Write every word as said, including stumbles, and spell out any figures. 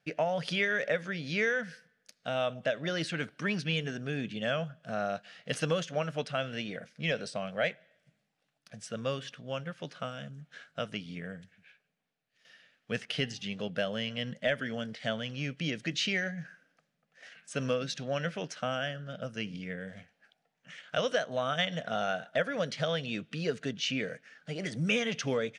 we all hear every year um, that really sort of brings me into the mood, you know? Uh, it's the most wonderful time of the year. You know the song, right? It's the most wonderful time of the year. With kids jingle belling and everyone telling you, be of good cheer. It's the most wonderful time of the year. I love that line, uh, everyone telling you, be of good cheer. Like, it is mandatory